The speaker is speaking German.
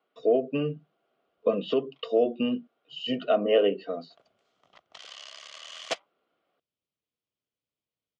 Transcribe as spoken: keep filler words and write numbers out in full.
Tropen und Subtropen Südamerikas.